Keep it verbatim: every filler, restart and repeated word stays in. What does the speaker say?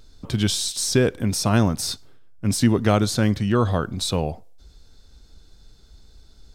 to just sit in silence and see what God is saying to your heart and soul.